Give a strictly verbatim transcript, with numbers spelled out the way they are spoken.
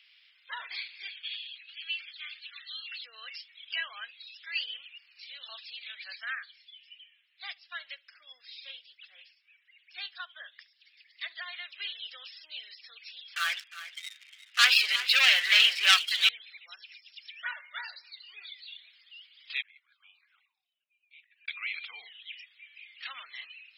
George, go on, scream. Too hot even for that. Let's find a cool, shady place. Take our books, and either read or snooze till tea time. I should enjoy a lazy afternoon for once. Timmy with me. Agree at all. Come on then.